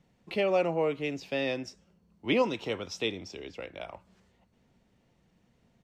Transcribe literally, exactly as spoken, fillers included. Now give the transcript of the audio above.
Carolina Hurricanes fans, we only care about the Stadium Series right now.